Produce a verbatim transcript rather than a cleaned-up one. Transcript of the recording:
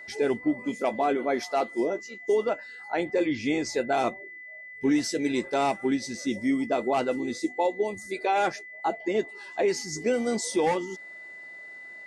Ministério Público do Trabalho vai estar atuante e toda a inteligência da Polícia Militar, Polícia Civil e da Guarda Municipal vão ficar atentos a esses gananciosos.